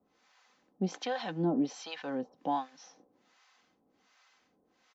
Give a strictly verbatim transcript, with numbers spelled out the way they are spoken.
We still have not received a response.